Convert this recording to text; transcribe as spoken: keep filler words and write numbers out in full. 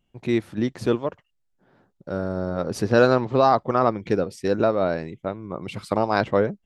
كيف ليك سيلفر. آه السلسله انا المفروض اكون اعلى من كده، بس هي اللعبه يعني فاهم مش خسرانه معايا شويه.